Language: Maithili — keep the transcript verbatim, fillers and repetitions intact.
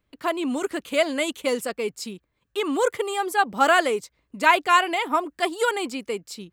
एखन ई मूर्ख खेल नहि खेल सकैत छी। ई मूर्ख नियमसँ भरल अछि जाहि कारणेँ हम कहियो नहि जीतैत छी।